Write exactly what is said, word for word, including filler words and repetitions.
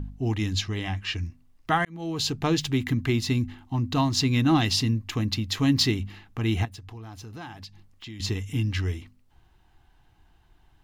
audience reaction. Barrymore was supposed to be competing on Dancing in Ice in twenty twenty, but he had to pull out of that due to injury.